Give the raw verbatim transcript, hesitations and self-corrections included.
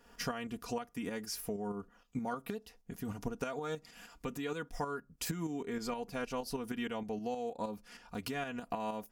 trying to collect the eggs for market, if you want to put it that way. But the other part too is I'll attach also a video down below of, again, of